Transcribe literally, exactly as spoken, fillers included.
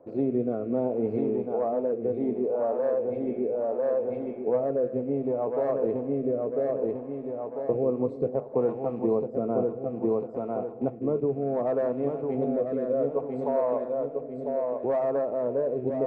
جزيل نعمائه وعلى جليل آلائه وعلى جميل عطائه فهو المستحق للحمد والثناء. نحمده على نعمه التي لا تحصى وعلى آلائه